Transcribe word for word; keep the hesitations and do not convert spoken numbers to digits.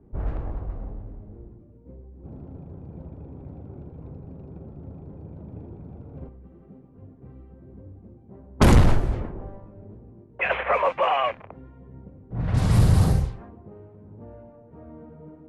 Just from above.